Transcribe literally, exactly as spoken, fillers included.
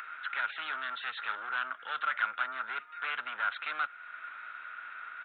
que els sionenses que auguran otra campaña de pérdidas. ¿Qué